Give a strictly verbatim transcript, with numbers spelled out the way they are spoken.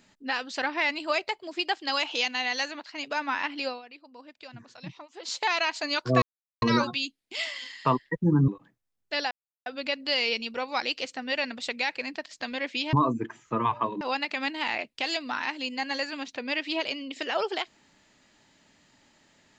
لا بصراحة يعني هوايتك مفيدة في نواحي، يعني أنا لازم أتخانق بقى مع أهلي وأوريهم موهبتي وأنا بصالحهم في الشارع عشان اه. يقتنعوا لا، بيه. طلعتني من والله. لا لا، بجد يعني برافو عليك، استمر، أنا بشجعك إن أنت تستمر فيها. ما قصدك الصراحة والله. وأنا كمان هتكلم مع أهلي إن أنا لازم أستمر فيها، لأن في الأول وفي الآخر